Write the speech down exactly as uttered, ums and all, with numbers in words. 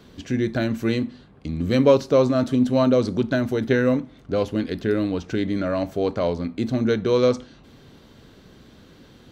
three-day time frame. In November two thousand twenty-one, that was a good time for Ethereum. That was when Ethereum was trading around four thousand eight hundred dollars.